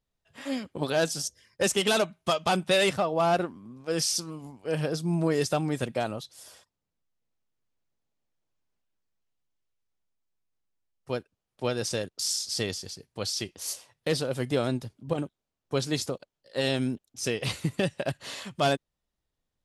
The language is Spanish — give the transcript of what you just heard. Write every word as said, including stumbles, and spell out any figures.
Porque Es, es que claro, pa- pantera y jaguar es, es muy, están muy cercanos. Puede, puede ser. Sí, sí, sí. Pues sí. Eso, efectivamente. Bueno, pues listo. Em, sí. Vale.